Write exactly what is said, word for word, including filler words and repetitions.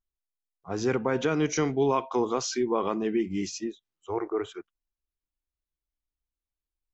Азербайжан үчүн бул акылга сыйбаган эбегейсиз зор көрсөтүк.